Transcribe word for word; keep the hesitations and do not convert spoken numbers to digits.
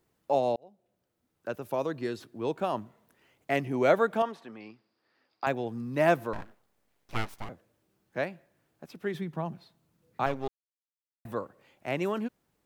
all that the Father gives will come, and whoever comes to me, I will never cast out. Okay? That's a pretty sweet promise. I will never. Anyone who